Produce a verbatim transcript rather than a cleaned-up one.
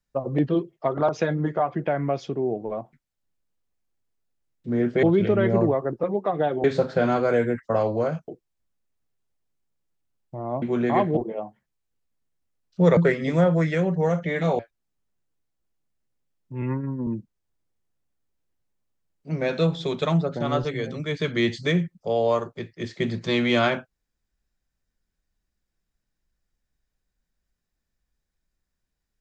तो अभी तो अगला सेम भी काफी टाइम बाद शुरू होगा। मेरे पे वो भी तो चलेंगे। रैकेट और हुआ करता है, वो कहाँ गायब हो ये गया? सक्सेना का रैकेट पड़ा हुआ है, हाँ वो लेके हाँ, वो गया। वो रखा ही नहीं हुआ है, वो ये वो थोड़ा टेढ़ा हो। हम्म। मैं तो सोच रहा हूँ सक्सेना कहीं से कह से दूं कि इसे बेच दे, और इ- इसके जितने भी आए।